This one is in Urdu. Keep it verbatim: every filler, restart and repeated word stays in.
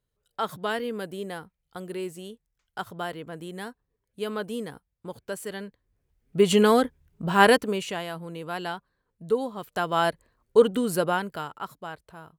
اخبار مدینہ انگریزی اخبار مدینہ یا مدینہ مختصراً بجنور، بھارت میں شائع ہونے والا دو ہفتہ وار اردو زبان کا اخبار تھا۔